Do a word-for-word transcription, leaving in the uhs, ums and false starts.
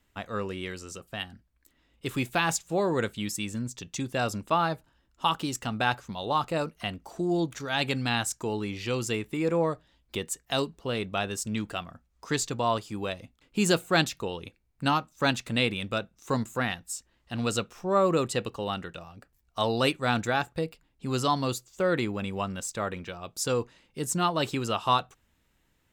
my early years as a fan. If we fast forward a few seasons to two thousand five, hockey's come back from a lockout, and cool Dragon Mask goalie José Theodore gets outplayed by this newcomer, Cristobal Huet. He's a French goalie, not French-Canadian, but from France, and was a prototypical underdog. A late-round draft pick, he was almost thirty when he won the starting job, so it's not like he was a hot